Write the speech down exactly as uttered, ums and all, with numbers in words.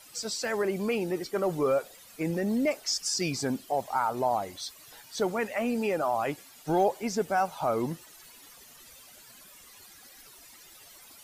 necessarily mean that it's going to work in the next season of our lives. So when Amy and I brought Isabel home,